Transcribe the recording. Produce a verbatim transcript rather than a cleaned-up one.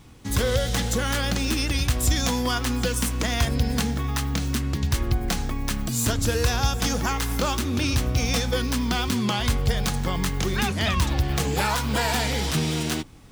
Took eternity to understand such a love you have for me, even my mind can't comprehend. Love me.